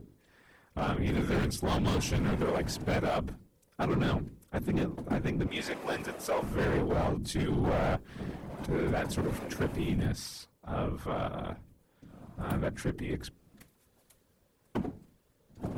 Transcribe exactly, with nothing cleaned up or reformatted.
Um, either they're in slow motion or they're like sped up. I don't know. I think it, I think the music lends itself very well to uh, to that sort of trippiness of uh, uh, that trippy experience.